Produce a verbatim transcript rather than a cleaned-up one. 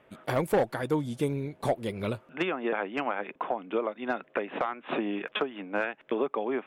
響科學界都已經確認嘅咧？呢樣嘢係因為係確認咗啦，呢個第三次出現咧，做咗九月